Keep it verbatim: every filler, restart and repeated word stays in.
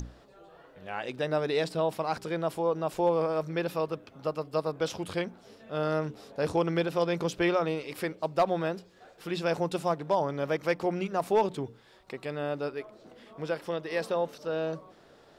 Ja, ik denk dat we de eerste helft van achterin naar voren, naar voren op het middenveld, dat dat, dat dat best goed ging. Uh, dat je gewoon de middenveld in kon spelen. Alleen ik vind op dat moment verliezen wij gewoon te vaak de bal. En uh, wij, wij komen niet naar voren toe. Kijk, en, uh, dat, ik, ik moet zeggen, ik vond dat de eerste helft uh,